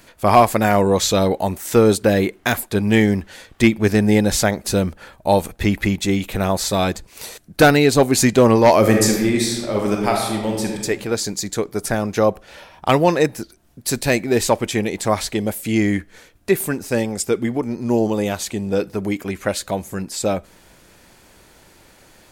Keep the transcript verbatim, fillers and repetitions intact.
for half an hour or so on Thursday afternoon, deep within the inner sanctum of P P G Canalside. Danny has obviously done a lot of interviews over the past few months, in particular since he took the town job. I wanted to take this opportunity to ask him a few different things that we wouldn't normally ask in the, the weekly press conference. So